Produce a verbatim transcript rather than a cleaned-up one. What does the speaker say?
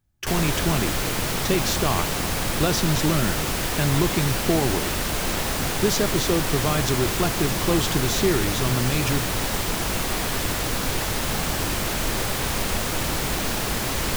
twenty twenty. Take stock, lessons learned, and looking forward. This episode provides a reflective close to the series on the major